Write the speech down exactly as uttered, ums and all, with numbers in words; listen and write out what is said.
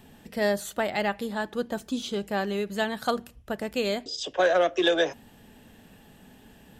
کە سوپای عێراقی هاتووە تەفتیشەکە لەوێ بزانە خەڵک پەکەکەیە. سوپای عێراقی لەوێ